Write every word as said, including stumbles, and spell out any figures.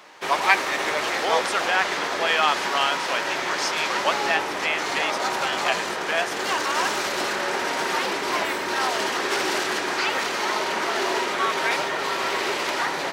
Wolves are back in the playoffs, Ron, so I think we're seeing what that fan base can be at its best.